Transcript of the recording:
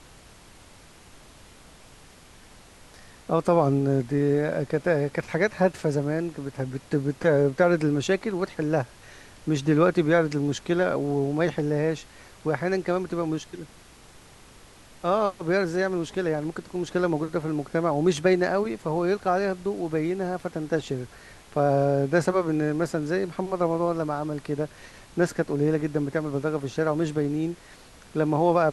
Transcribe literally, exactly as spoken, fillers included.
اه طبعا، دي كانت كانت حاجات هادفة زمان، كانت بت- بت- بتعرض المشاكل وتحلها، مش دلوقتي بيعرض المشكلة وما يحلهاش، واحيانا كمان بتبقى مشكلة. اه بيعرض ازاي يعمل مشكلة، يعني ممكن تكون مشكلة موجودة في المجتمع ومش باينة قوي، فهو يلقي عليها الضوء ويبينها فتنتشر. فده سبب ان مثلا زي محمد رمضان لما عمل كده، ناس كانت قليلة جدا بتعمل بلطجة في الشارع ومش باينين، لما هو بقى